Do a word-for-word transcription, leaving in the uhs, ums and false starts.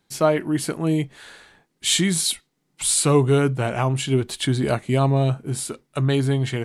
site recently. She's so good. That album she did with Tetsuya Akiyama is amazing. She had